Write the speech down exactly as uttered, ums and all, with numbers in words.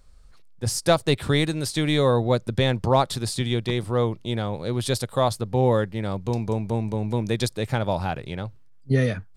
the stuff they created in the studio or what the band brought to the studio, Dave wrote, you know, it was just across the board, you know, boom, boom, boom, boom, boom. They just, they kind of all had it, you know? Yeah, yeah.